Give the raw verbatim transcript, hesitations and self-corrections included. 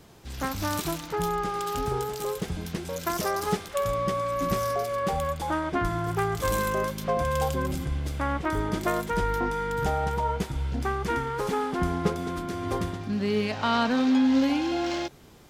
The autumn leaves